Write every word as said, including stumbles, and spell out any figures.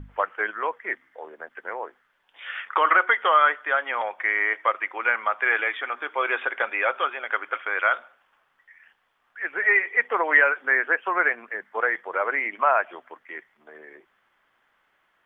parte del bloque, obviamente me voy. Con respecto a este año que es particular en materia de elección, ¿usted podría ser candidato allí en la capital federal? Esto lo voy a resolver en, por ahí, por abril, mayo, porque eh,